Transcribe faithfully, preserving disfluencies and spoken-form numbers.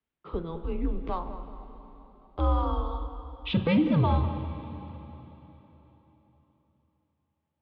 可能会用到。呃，是杯子吗？